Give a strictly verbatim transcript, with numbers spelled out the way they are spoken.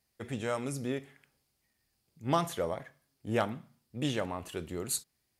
yapacağımız bir mantra var. Yam, bija mantra diyoruz.